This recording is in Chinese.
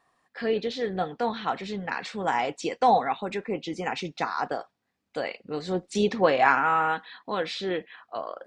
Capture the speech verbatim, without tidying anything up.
可以就是冷冻好，就是拿出来解冻，然后就可以直接拿去炸的。对，比如说鸡腿啊，或者是呃